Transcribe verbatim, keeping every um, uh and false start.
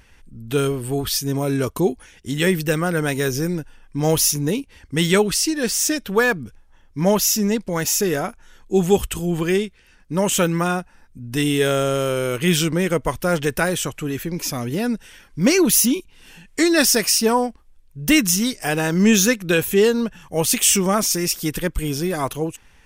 de vos cinémas locaux. Il y a évidemment le magazine Mon Ciné, mais il y a aussi le site web mon ciné point c a où vous retrouverez non seulement des euh, résumés, reportages, détails sur tous les films qui s'en viennent, mais aussi une section dédiée à la musique de film. On sait que souvent, c'est ce qui est très prisé, entre autres,